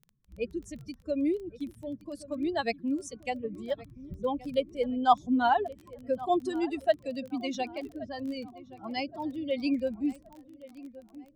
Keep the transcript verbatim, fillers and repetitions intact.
et toutes ces petites communes qui font cause commune avec nous, c'est le cas de le dire. Donc il était normal que, compte tenu du fait que depuis déjà quelques années, on a étendu les lignes de bus